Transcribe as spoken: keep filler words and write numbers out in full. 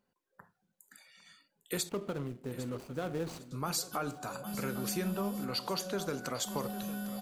Esto permite velocidades más alta, reduciendo los costes del transporte.